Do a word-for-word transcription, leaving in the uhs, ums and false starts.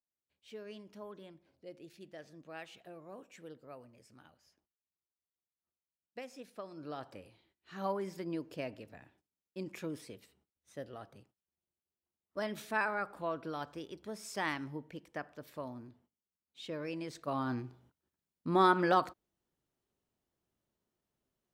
Shireen told him that if he doesn't brush, a roach will grow in his mouth. Bessie phoned Lottie. "How is the new caregiver?" "Intrusive," said Lottie. When Farah called Lottie, it was Sam who picked up the phone. "Shireen is gone. Mom locked